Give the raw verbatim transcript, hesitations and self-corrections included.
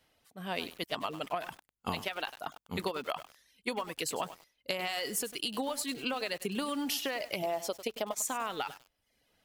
Den här är skitgammal, men ja, ja. Den kan jag väl äta. Det går väl bra. Jobbar mycket så. Eh, så att igår så lagade jag till lunch eh, så tikka masala.